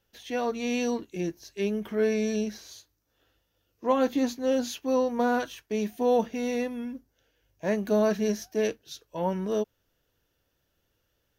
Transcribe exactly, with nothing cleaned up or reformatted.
shall yield its increase. Righteousness will march before him and guide his steps on the